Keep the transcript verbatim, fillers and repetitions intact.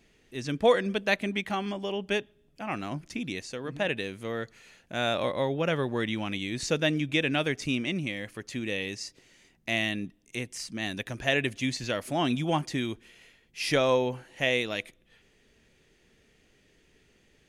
is important, but that can become a little bit, I don't know, tedious or repetitive mm-hmm. or, uh, or or whatever word you want to use. So then you get another team in here for two days, and it's, man, the competitive juices are flowing. You want to show, hey, like,